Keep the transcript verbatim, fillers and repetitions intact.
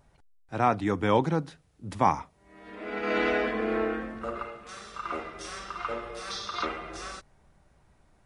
Radio Beograd dva.